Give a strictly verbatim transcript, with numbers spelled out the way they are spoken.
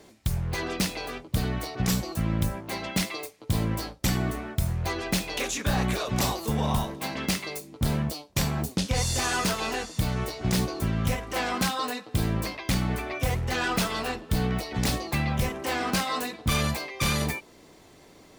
Get your back up off the wall. Get down on it. Get down on it. Get down on it. Get down on it.